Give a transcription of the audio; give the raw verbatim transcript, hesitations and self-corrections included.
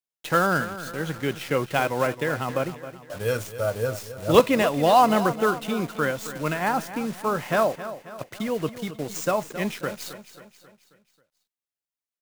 Turns. There's a good show title right there, huh, buddy? That is, that is. Yep. Looking at law number thirteen, Chris, when asking for help, appeal to people's self-interest.